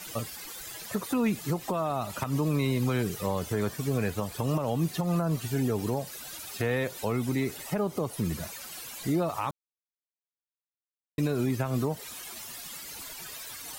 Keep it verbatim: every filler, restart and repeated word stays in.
어, 특수 효과 감독님을 어, 저희가 초빙을 해서 정말 엄청난 기술력으로 제 얼굴이 새로 떴습니다. 이거 아무 있는 의상도